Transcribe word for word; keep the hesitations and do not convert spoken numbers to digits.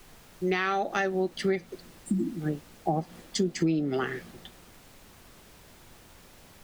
Now I will drift off to dreamland.